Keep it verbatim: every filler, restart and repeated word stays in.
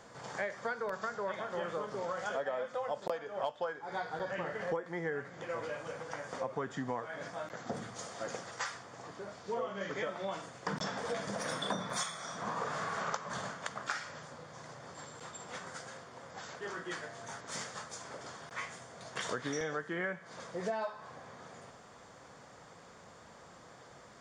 Hey, front door, front door, front door. Front door. I got it. I'll plate it. I'll plate it. I got it. I got front. Plate me here. I'll plate you, Mark. What do I make? Hit him one. Give Ricky in. Ricky in. Ricky in. He's out.